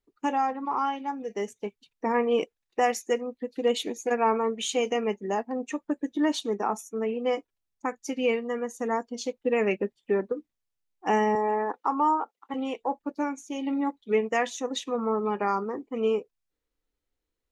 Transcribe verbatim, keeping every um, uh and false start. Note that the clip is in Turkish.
Kararıma ailem de destek çıktı. Hani derslerimin kötüleşmesine rağmen bir şey demediler. Hani çok da kötüleşmedi aslında. Yine takdir yerine mesela teşekkür eve götürüyordum. Ee, ama hani o potansiyelim yoktu benim ders çalışmamama rağmen. Hani